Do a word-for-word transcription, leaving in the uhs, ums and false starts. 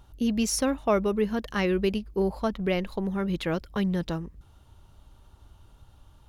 ই বিশ্বৰ সৰ্ববৃহৎ আয়ুৰ্বেদিক ঔষধ ব্ৰেণ্ডসমূহৰ ভিতৰত অন্যতম।